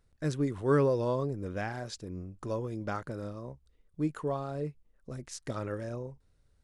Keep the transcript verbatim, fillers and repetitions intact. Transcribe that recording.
As we whirl along in the vast and glowing bacchanal, we cry like Sganarelle.